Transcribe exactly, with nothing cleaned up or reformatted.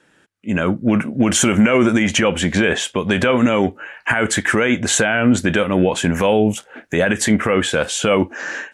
you know, would, would sort of know that these jobs exist, but they don't know how to create the sounds. They don't know what's involved, the editing process. So